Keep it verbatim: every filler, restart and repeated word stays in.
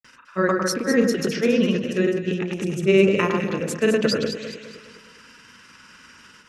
or experience in training that could be these big academic centers.